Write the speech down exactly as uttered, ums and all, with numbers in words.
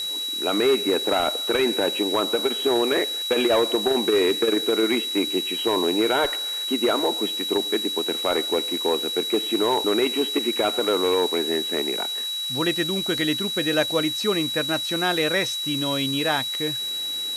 la media tra trenta e cinquanta persone. Per le autobombe e per i terroristi che ci sono in Iraq chiediamo a queste truppe di poter fare qualche cosa, perché sennò non è giustificata la loro presenza in Iraq. Volete dunque che le truppe della coalizione internazionale restino in Iraq?